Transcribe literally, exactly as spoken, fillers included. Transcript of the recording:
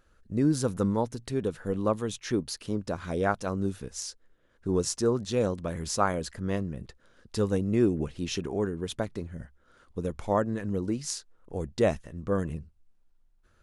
News of the multitude of her lover's troops came to Hayat al-Nufus, who was still jailed by her sire's commandment, till they knew what he should order respecting her, whether pardon and release, or death and burning.